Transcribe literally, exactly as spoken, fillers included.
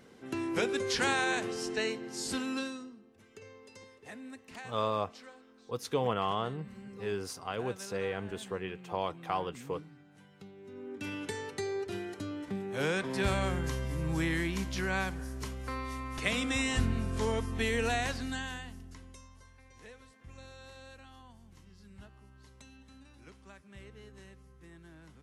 Uh, what's going on is I would say I'm just ready to talk college foot. A dark and weary driver came in for a beer last night. There was blood on his knuckles. Looked like maybe they'd been a